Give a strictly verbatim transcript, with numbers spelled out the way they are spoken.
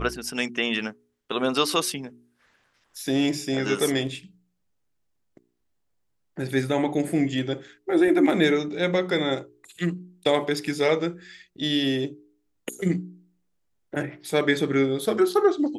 Parece que você não entende, né? Pelo menos eu sou assim, né? Sim, sim, Às vezes. exatamente. Às vezes dá uma confundida, mas ainda é maneiro, é bacana dar uma pesquisada e ai, saber sobre, o- sobre, sobre uma